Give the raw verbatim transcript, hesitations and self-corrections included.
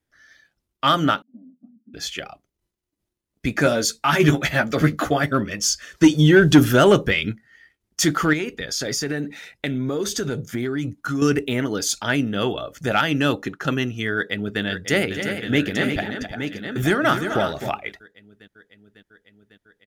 I'm not this job because I don't have the requirements that you're developing to create this. I said, and and most of the very good analysts I know of that I know could come in here and within a day, day make, an impact, make an impact. They're not they're qualified. Not